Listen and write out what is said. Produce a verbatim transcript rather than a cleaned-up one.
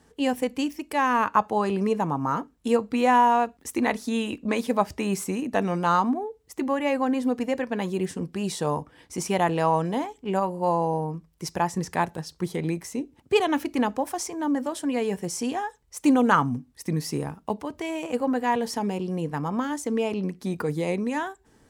Υιοθετήθηκα από Ελληνίδα μαμά, η οποία στην αρχή με είχε βαφτίσει, ήταν ονά μου. Στην πορεία οι γονείς μου, επειδή έπρεπε να γυρίσουν πίσω στη Σιέρα Λεόνε, λόγω της πράσινης κάρτας που είχε λήξει, πήραν αυτή την απόφαση να με δώσουν για υιοθεσία στην ονά μου, στην ουσία. Οπότε εγώ μεγάλωσα με Ελληνίδα μαμά, σε μια ελληνική οικογένεια.